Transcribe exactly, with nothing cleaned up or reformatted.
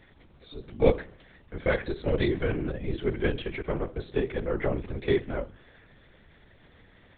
This is the book. In fact, it's not even Eastwood Vintage, if I'm not mistaken, or Jonathan Cave now.